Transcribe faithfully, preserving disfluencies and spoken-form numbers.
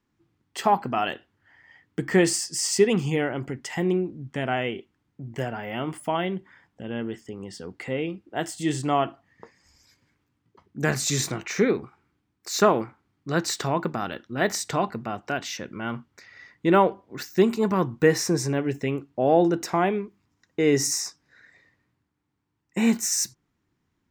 talk about it. Because sitting here and pretending that I that I am fine, that everything is okay, that's just not that's just not true. So, let's talk about it. Let's talk about that shit, man. You know, thinking about business and everything all the time is it's